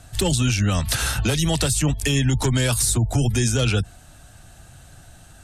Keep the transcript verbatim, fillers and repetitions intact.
quatorze juin. L'alimentation et le commerce au cours des âges